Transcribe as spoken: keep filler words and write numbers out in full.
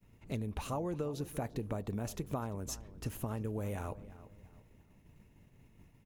and empower those affected by domestic violence to find a way out.